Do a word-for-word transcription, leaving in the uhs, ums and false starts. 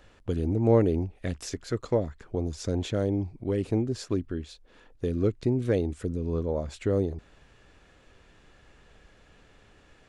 But in the morning, at six o'clock, when the sunshine wakened the sleepers, they looked in vain for the little Australian.